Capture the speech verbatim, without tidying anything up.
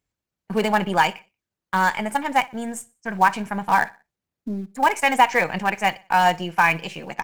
who they want to be like. Uh, and then sometimes that means sort of watching from afar. Mm. To what extent is that true? And to what extent uh, do you find issue with that?